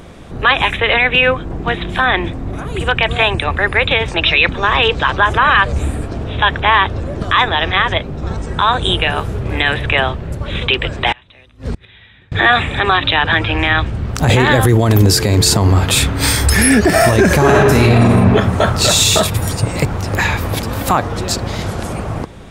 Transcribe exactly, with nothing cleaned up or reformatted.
My exit interview was fun. People kept saying, don't burn bridges, make sure you're polite, blah, blah, blah. Fuck that. I let him have it. All ego, no skill. Stupid bastards. Well, I'm off job hunting now. I hate Ciao. everyone in this game so much. Like, goddamn. Fuck.